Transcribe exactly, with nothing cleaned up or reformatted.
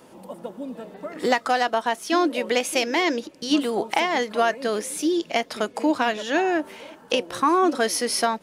La collaboration du blessé même, il ou elle doit aussi être courageux et prendre ce